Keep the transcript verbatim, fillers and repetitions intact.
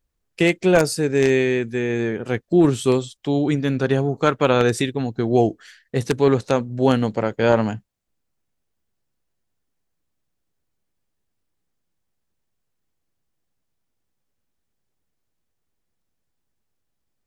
¿Qué clase de, de recursos tú intentarías buscar para decir como que, wow, este pueblo está bueno para quedarme?